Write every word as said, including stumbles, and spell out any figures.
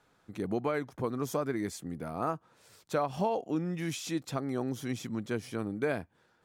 이렇게 모바일 쿠폰으로 쏴드리겠습니다. 자, 허은주 씨, 장영순 씨 문자 주셨는데